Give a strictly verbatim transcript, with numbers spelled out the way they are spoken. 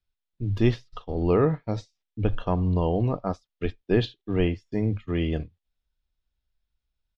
This colour has become known as British racing green.